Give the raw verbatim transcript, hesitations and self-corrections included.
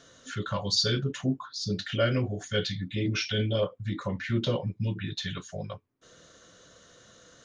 Für Karussellbetrug sind kleine hochwertige Gegenstände wie Computer und Mobiltelefone.